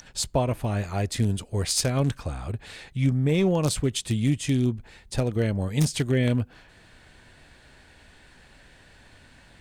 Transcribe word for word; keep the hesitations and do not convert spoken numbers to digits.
Spotify, iTunes, or SoundCloud. You may want to switch to YouTube, Telegram, or Instagram.